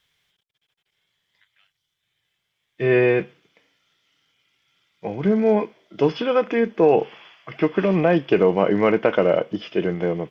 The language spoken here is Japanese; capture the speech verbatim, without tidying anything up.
えー、俺もどちらかというと、極論ないけど、まあ生まれたから生きてるんだよなっ